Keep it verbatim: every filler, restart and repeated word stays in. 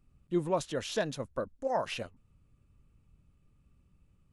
You've lost your sense of proportion.